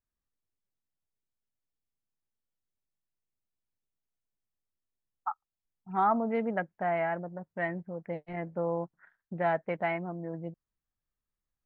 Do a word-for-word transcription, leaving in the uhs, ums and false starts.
हाँ मुझे भी लगता है यार, मतलब फ्रेंड्स होते हैं तो जाते टाइम हम म्यूजिक